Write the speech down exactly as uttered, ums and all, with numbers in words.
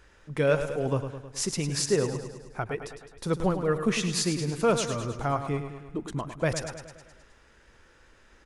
girth, or the sitting still habit, to the point where a cushioned seat in the first row of the parquet looks much better.